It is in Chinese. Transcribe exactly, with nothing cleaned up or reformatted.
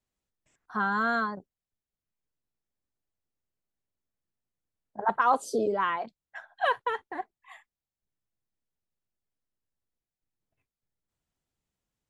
啊，把它包起来。